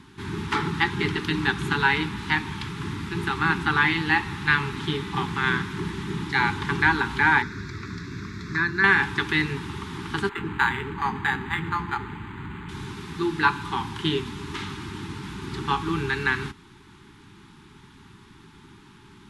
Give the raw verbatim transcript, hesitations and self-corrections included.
แพ็กเกจจะเป็นแบบสไลด์แพ็กซึ่งสามารถสไลด์และนำครีมออกมาจากทางด้านหลังได้ด้านหน้าจะเป็นพลาสติกใสออกแบบให้เข้ากับรูปลักษณ์ของครีมเฉพาะรุ่นนั้นๆ